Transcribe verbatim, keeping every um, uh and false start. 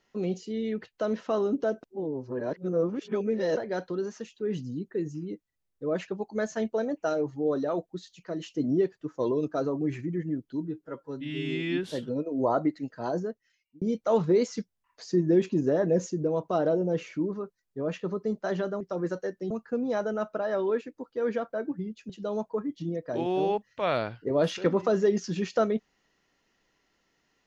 realmente o que tu tá me falando tá, pô, velho, acho que novo filme, né? Pegar todas essas tuas dicas e eu acho que eu vou começar a implementar. Eu vou olhar o curso de calistenia que tu falou, no caso, alguns vídeos no YouTube para poder ir Isso. pegando o hábito em casa. E talvez, se, se Deus quiser, né? Se der uma parada na chuva, eu acho que eu vou tentar já dar um, talvez até tenha uma caminhada na praia hoje, porque eu já pego o ritmo de dar uma corridinha, cara. Então, Opa! eu acho Isso que eu vou aí. fazer isso justamente